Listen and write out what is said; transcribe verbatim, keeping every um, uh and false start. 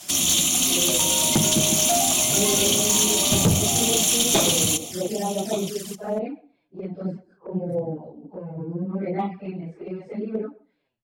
Lo que era la falleció su padre, y entonces como, como un homenaje le escribe ese libro.